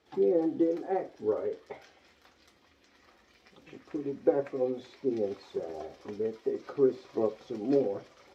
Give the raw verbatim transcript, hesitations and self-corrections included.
skin didn't act right. Put it back on the skin side and let that crisp up some more.